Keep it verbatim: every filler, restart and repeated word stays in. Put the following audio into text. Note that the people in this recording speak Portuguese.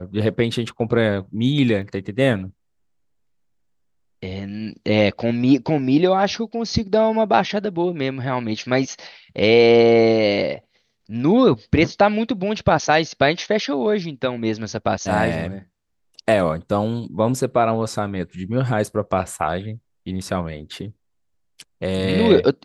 De repente a gente compra milha, tá entendendo? É, n- é, com, mi- com milho eu acho que eu consigo dar uma baixada boa mesmo, realmente. Mas é, no, o preço tá muito bom de passagem. Se pá, a gente fecha hoje, então, mesmo essa passagem, É, ué. é, ó, então vamos separar um orçamento de mil reais para passagem, inicialmente. No, eu, É,